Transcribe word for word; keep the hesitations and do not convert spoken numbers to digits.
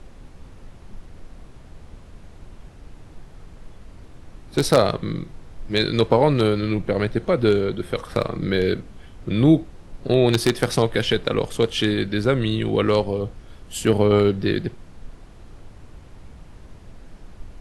C'est ça, mmh, mais nos parents ne ne nous permettaient pas de de faire ça, mais nous, on essayait de faire ça en cachette, alors soit chez des amis ou alors, heu, sur, heu, des des